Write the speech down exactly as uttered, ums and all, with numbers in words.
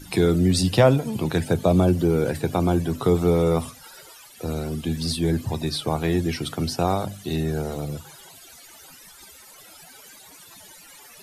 musicale, donc elle fait pas mal de, elle fait pas mal de covers, euh, de visuels pour des soirées, des choses comme ça, et euh,